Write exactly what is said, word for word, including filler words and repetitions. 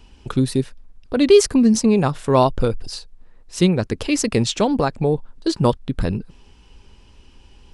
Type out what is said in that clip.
conclusive, but it is convincing enough for our purpose, seeing that the case against John Blackmore does not depend